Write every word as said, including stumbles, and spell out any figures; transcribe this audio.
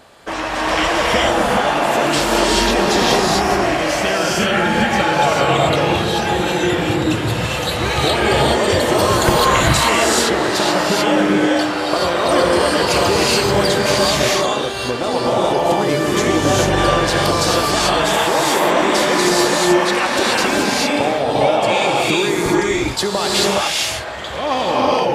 Too much.